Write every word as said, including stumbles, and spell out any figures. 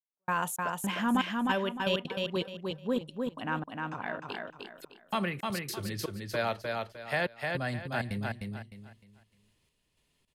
grasp how much how much I would I would with with with with when I'm when I'm I'm I'm how how